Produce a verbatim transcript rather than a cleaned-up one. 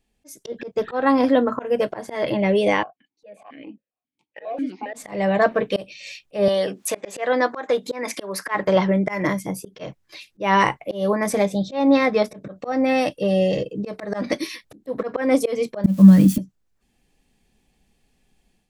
El que te corran es lo mejor que te pasa en la vida, quién sabe. A veces Ujú. pasa, la verdad, porque eh, se te cierra una puerta y tienes que buscarte las ventanas, así que ya eh, una se las ingenia, Dios te propone, eh, Dios, perdón, tú propones, Dios dispone, como dices.